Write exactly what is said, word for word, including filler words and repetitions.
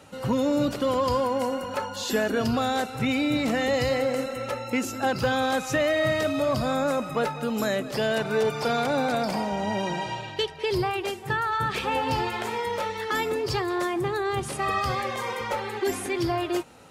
देखूं तो शर्माती है, इस अदा से मोहब्बत मैं करता हूँ। एक लड़का है अनजाना सा, उस लड़के